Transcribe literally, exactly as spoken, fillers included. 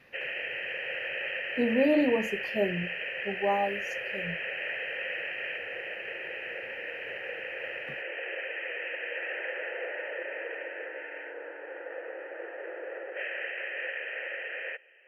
He really was a king, a wise king.